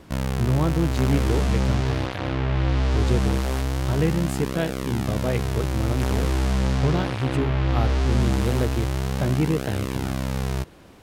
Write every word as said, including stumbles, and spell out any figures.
ᱱᱚᱣᱟ ᱫᱚ ᱡᱤᱣᱤ ᱜᱚᱜ ᱞᱮᱠᱟᱱ ᱛᱟᱦᱮᱸ ᱠᱟᱱᱟ ᱚᱡᱮ ᱫᱚ ᱟᱞᱮᱨᱮᱱ ᱥᱮᱛᱟ ᱤᱧ ᱵᱟᱵᱟᱭ ᱜᱚᱡ ᱢᱟᱲᱟᱝ ᱫᱚ ᱚᱲᱟᱜ ᱦᱤᱡᱩᱜ ᱟᱨ ᱩᱱᱤ ᱧᱮᱞ ᱞᱟᱹᱜᱤᱫ ᱛᱟᱺᱜᱤ ᱨᱮ ᱛᱟᱦᱮᱸ ᱠᱟᱱᱟ ᱾